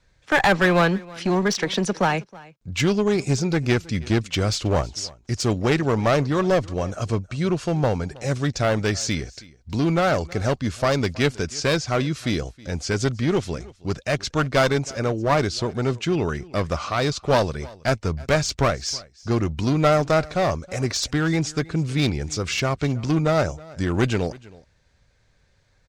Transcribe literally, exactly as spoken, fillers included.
For everyone, fuel restrictions apply. Jewelry isn't a gift you give just once. It's a way to remind your loved one of a beautiful moment every time they see it. Blue Nile can help you find the gift that says how you feel and says it beautifully, with expert guidance and a wide assortment of jewelry of the highest quality at the best price. Go to Blue Nile dot com and experience the convenience of shopping Blue Nile, the original